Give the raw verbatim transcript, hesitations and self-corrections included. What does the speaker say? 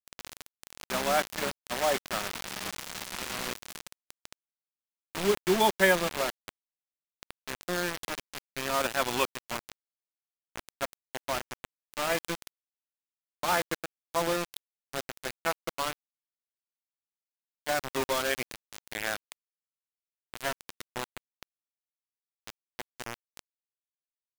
They'll last you a lifetime. You know, do okay a little bit. It's very interesting. You ought to have a look at one. Sizes, five different colors, like if they customize. You haven't moved on anything they have.